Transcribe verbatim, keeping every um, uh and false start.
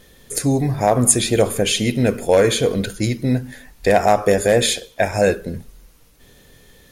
Im Bistum haben sich jedoch verschiedene Bräuche und Riten der Arbëresh erhalten.